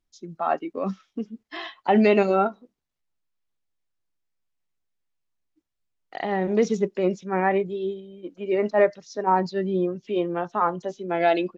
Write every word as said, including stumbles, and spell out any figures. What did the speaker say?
simpatico. Almeno, eh, invece se pensi magari di, di diventare il personaggio di un film fantasy, magari in cui